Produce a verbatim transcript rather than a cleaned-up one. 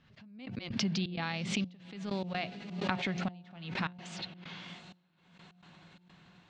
commitment to D E I seemed to fizzle away after twenty twenty passed.